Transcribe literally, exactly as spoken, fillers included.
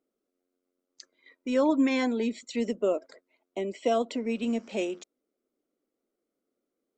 The old man leafed through the book, and fell to reading a page.